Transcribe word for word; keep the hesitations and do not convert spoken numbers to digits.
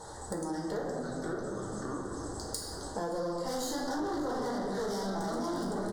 Reminder. Reminder. By the location, I'm going to go ahead and put in my name.